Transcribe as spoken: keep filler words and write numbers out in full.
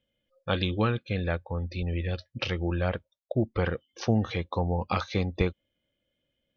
Al igual que en la continuidad regular, Cooper funge como agente.